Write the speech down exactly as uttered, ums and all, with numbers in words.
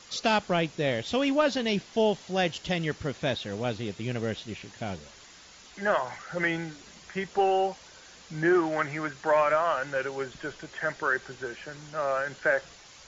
Stop right there. So he wasn't a full-fledged tenure professor, was he, at the University of Chicago? No. I mean, people knew when he was brought on that it was just a temporary position. Uh, in fact,